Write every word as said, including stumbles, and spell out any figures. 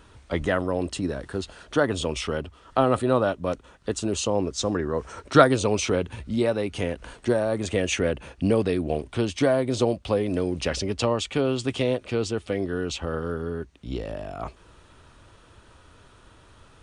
I guarantee that, because dragons don't shred. I don't know if you know that, but it's a new song that somebody wrote. Dragons don't shred. Yeah, they can't. Dragons can't shred. No, they won't, because dragons don't play no Jackson guitars, because they can't, because their fingers hurt. Yeah.